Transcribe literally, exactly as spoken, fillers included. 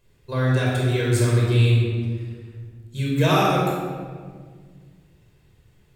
learned after the Arizona game. You got a